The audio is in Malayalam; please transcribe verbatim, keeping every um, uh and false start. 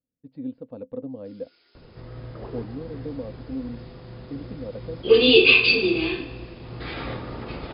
ചികിത്സ ഫലപ്രദമായില്ല. ഒന്നോ രണ്ടോ മാസത്തിനുള്ളിൽ എനിക്ക് നടക്കാൻ